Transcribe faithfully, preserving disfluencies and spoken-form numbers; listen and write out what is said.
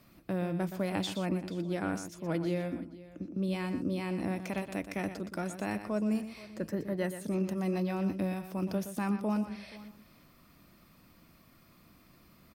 befolyásolni tudja azt, hogy milyen, milyen keretekkel tud gazdálkodni. Tehát, hogy, hogy ez szerintem egy nagyon fontos szempont.